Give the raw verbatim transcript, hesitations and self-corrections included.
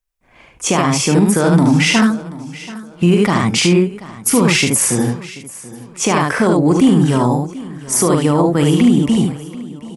甲雄则农商，予感之，作是辞。甲克无定由，所由为利弊。